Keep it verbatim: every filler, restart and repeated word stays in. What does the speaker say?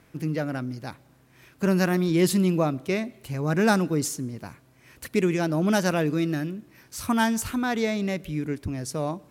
등장을 합니다. 그런 사람이 예수님과 함께 대화를 나누고 있습니다. 특별히 우리가 너무나 잘 알고 있는 선한 사마리아인의 비유를 통해서